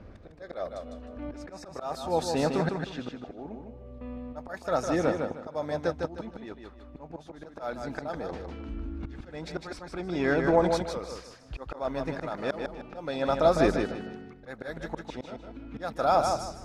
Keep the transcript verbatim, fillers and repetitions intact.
integrado. Descansa-braço ao centro, revestido de couro. Na parte traseira, o acabamento é todo em preto, não possui detalhes em caramelo. Diferente da versão Premier do Onix Plus, que o acabamento em caramelo também é na traseira. Airbag de cortina e atrás